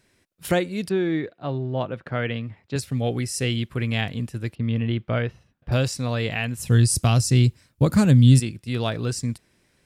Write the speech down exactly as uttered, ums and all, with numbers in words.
Freek, you do a lot of coding, just from what we see you putting out into the community, both personally and through Sparsy. What kind of music do you like listening to?